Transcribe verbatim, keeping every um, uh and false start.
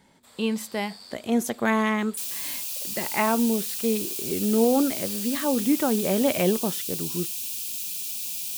Insta. Der er Instagram. Der er måske nogen... Vi har jo lyttere i alle aldre, skal du huske.